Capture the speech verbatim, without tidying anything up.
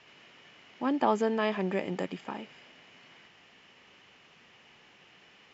one thousand nine hundred and thirty five